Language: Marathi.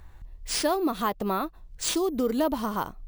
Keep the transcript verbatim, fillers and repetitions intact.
स महात्मा सुदुर्लभः।